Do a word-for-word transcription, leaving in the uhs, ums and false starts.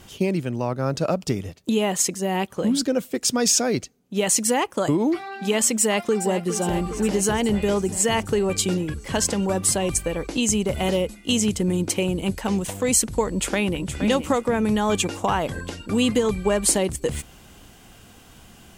Can't even log on to update it. Yes, exactly. Who's going to fix my site? Yes, exactly. Who? Yes, exactly, exactly Web Design. Exactly, we design and build exactly what you need. Custom websites that are easy to edit, easy to maintain, and come with free support and training. training. No programming knowledge required. We build websites that